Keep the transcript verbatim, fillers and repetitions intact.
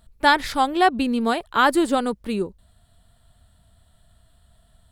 তাঁর সংলাপ বিনিময় আজও জনপ্রিয়।